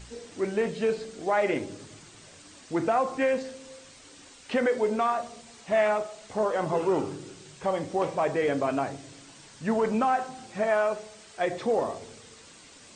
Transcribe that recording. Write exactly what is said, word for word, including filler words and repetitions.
religious writing. Without this, Kemet would not have Per-em-Heru coming forth by day and by night. You would not have a Torah.